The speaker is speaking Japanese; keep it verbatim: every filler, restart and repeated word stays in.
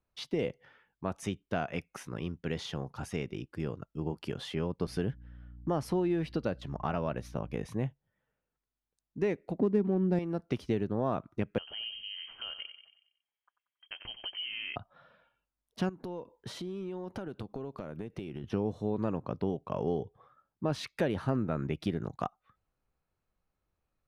して、まあ、Twitter X のインプレッションを稼いでいくような動きをしようとする。まあ、そういう人たちも現れてたわけですね。で、ここで問題になってきているのは、やっぱり、ちゃんと信用たるところから出ている情報なのかどうかを、まあ、しっかり判断できるのか。